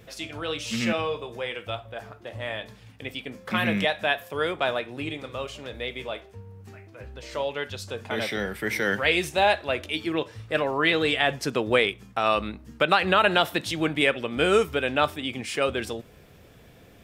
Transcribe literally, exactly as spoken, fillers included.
So you can really show mm-hmm. the weight of the, the, the hand. And if you can kind of mm-hmm. get that through by like leading the motion and maybe like, like the, the shoulder just to kind for of sure, for sure. raise that, like it, it'll it'll really add to the weight. Um, but not not enough that you wouldn't be able to move, but enough that you can show there's a